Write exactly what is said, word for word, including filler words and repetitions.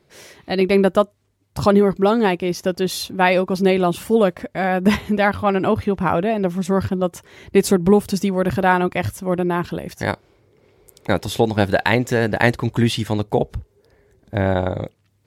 En ik denk dat dat gewoon heel erg belangrijk is. Dat dus wij ook als Nederlands volk uh, d- daar gewoon een oogje op houden. En ervoor zorgen dat dit soort beloftes die worden gedaan ook echt worden nageleefd. Ja. Nou, tot slot nog even de, eind, de eindconclusie van de C O P. Uh,